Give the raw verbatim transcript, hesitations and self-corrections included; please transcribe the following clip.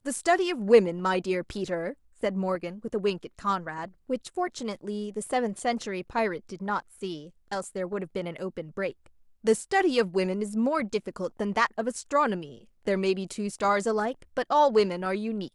The study of women, my dear Peter, said Morgan with a wink at Conrad, which fortunately the seventh century pirate did not see, else there would have been an open break. The study of women is more difficult than that of astronomy. There may be two stars alike, but all women are unique.